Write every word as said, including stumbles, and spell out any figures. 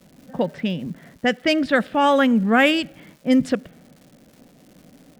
team, that things are falling right into